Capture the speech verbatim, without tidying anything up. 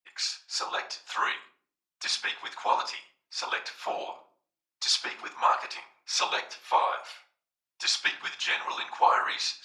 X, select three. To speak with quality, select four. To speak with marketing, select five. To speak with general inquiries,